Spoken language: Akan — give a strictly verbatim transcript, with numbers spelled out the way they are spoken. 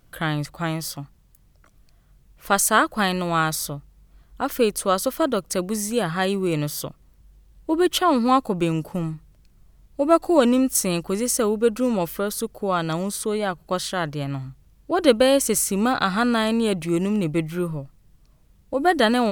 kran kwan so. Fa saa kwan no aso. Afei toa so fa Doctor Buzia highway no so. Wobetwa wo ho akɔ benkum. Wobɛkɔ onim ten kozi sɛ wobeduru Mmɔfra Suko a na nsuo yɛ akokɔsrade no. Wode bɛyɛ sesima ahanan ne aduonum ne beduru hɔ. Wobɛdane